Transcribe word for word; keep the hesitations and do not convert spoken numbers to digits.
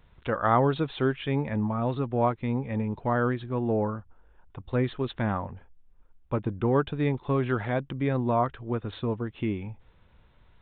After hours of searching and miles of walking and inquiries galore, the place was found, but the door to the enclosure had to be unlocked with a silver key.